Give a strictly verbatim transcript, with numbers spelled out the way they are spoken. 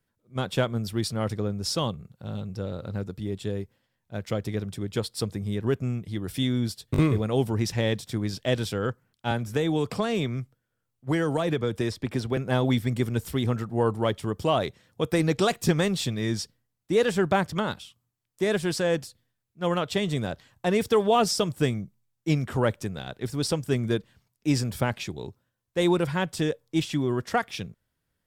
Matt Chapman's recent article in The Sun and uh, and how the P H A uh, tried to get him to adjust something he had written. He refused. Mm. They went over his head to his editor, and they will claim we're right about this because when now we've been given a three hundred word right to reply. What they neglect to mention is the editor backed Matt. The editor said, no, we're not changing that. And if there was something incorrect in that, if there was something that isn't factual, they would have had to issue a retraction.